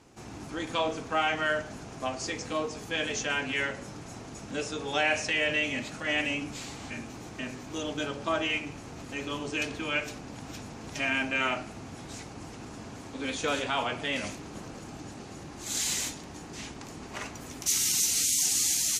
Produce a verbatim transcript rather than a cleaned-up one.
Three coats of primer, about six coats of finish on here. This is the last sanding and cranning and and a little bit of puttying that goes into it. And uh, we're going to show you how I paint them.